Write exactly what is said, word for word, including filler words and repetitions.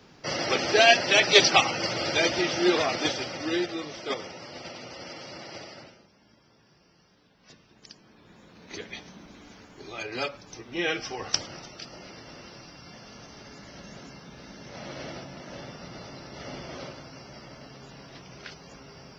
But that, that gets hot. That gets real hot. This is great little stone. Okay. We'll line it up again for